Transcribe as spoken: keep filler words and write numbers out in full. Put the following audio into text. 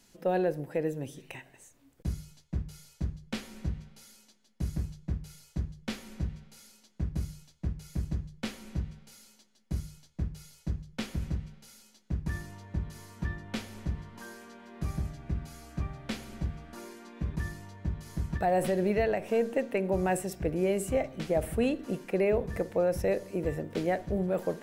todas las mujeres mexicanas. Para servir a la gente tengo más experiencia, ya fui y creo que puedo hacer y desempeñar un mejor